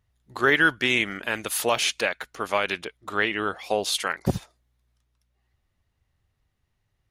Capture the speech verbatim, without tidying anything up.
Greater beam and the flush deck provided greater hull strength.